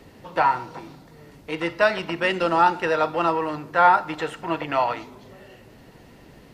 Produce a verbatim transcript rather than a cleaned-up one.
Tanti, e i dettagli dipendono anche dalla buona volontà di ciascuno di noi.